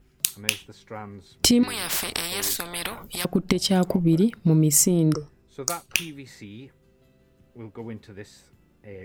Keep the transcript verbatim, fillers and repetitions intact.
Tiimu yaffe ey'essomero yakutte kyakubiri mu misinde.